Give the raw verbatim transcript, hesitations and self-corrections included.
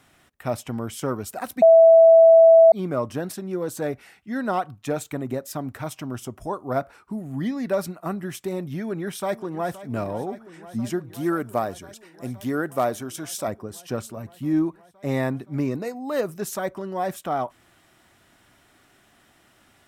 customer service. That's because email Jensen U S A, you're not just going to get some customer support rep who really doesn't understand you and your cycling life. No, these are gear advisors, and gear advisors are cyclists just like you and me, and they live the cycling lifestyle.